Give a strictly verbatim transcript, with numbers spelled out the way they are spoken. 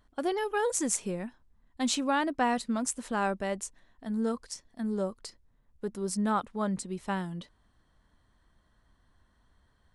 Are there no roses here? And she ran about amongst the flower beds and looked and looked, but there was not one to be found.